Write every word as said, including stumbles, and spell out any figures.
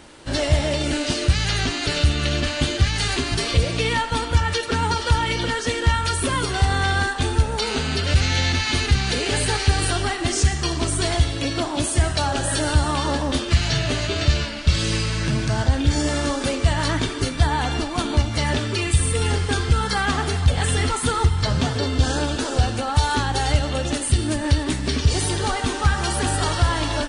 Peguei a vontade pra rodar e pra girar no salão. E essa dança vai mexer com você e com o seu coração. Não para não, vem cá, me dá tua mão, quero que sinta toda essa emoção. Tá falando agora, eu vou te ensinar. Esse noivo vai você só vai encontrar.